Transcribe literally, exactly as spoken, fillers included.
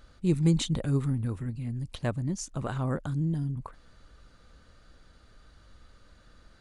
You've mentioned over and over again the cleverness of our unknown